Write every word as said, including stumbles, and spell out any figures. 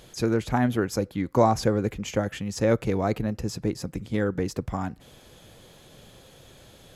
So there's times where it's like you gloss over the construction. You say, okay, well, I can anticipate something here based upon